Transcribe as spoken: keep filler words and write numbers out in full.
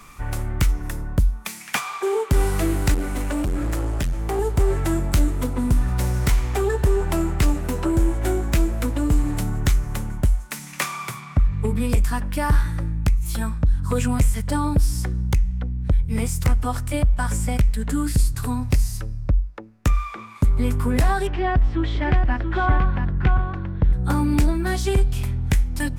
Oublie les tracas, tiens, rejoins cette danse. Laisse-toi porter par cette douce transe. Les couleurs éclatent sous chaque accord. Un monde magique te